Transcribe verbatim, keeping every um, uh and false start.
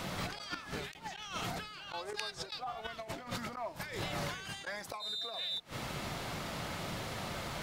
Oh, they wasn't the clock went on penalties and all. They ain't stopping the clock.